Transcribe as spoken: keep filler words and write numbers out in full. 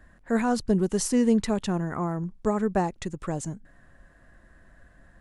Her husband, with a soothing touch on her arm, brought her back to the present.